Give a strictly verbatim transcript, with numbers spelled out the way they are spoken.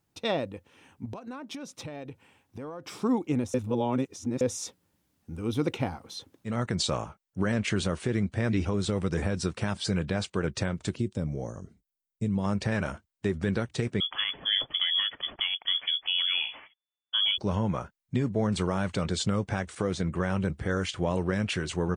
Ted. But not just Ted. There are true innocent villainousness, and those are the cows. In Arkansas, ranchers are fitting pantyhose over the heads of calves in a desperate attempt to keep them warm. In Montana, they've been duct taping. Oklahoma, newborns arrived onto snow-packed frozen ground and perished while ranchers were